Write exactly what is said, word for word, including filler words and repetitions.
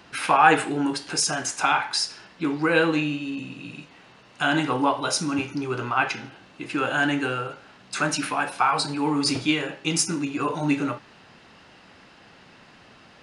five almost percent tax, you're really earning a lot less money than you would imagine. If you're earning a twenty-five thousand euros a year, instantly you're only going to